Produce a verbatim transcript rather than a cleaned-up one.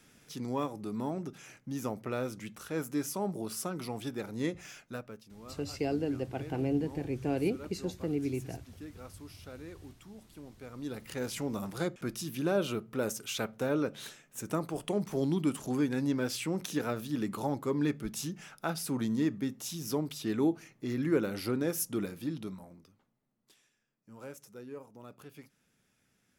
patinoire de Mende, mise en place du treize décembre au cinq janvier dernier. La patinoire social del Departament de Territori i Sostenibilitat. Grâce aux chalets autour qui ont permis la création d'un vrai petit village, place Chaptal. C'est important pour nous de trouver une animation qui ravit les grands comme les petits, a souligné Betty Zampiello, élue à la jeunesse de la ville de Mende. Et on reste d'ailleurs dans la préfecture.